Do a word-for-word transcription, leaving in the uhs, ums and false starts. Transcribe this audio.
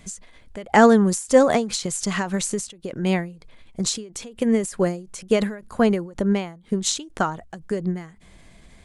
that Ellen was still anxious to have her sister get married, and she had taken this way to get her acquainted with a man whom she thought a good match.